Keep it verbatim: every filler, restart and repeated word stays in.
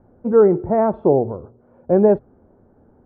during Passover. And this